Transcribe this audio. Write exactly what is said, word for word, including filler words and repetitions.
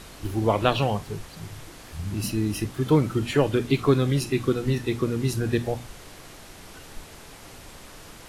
de vouloir de l'argent. Hein. Et c'est, c'est plutôt une culture de économise, économise, économise, ne dépense.